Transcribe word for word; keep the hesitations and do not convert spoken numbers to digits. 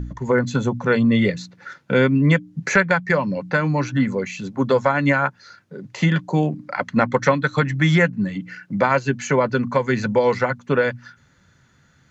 napływające z Ukrainy jest. Nie przegapiono tę możliwość zbudowania kilku, a na początek choćby jednej bazy przyładunkowej zboża, które